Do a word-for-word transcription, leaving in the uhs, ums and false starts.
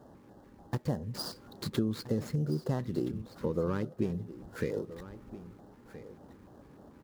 Attempts to choose a single candidate for the right wing failed.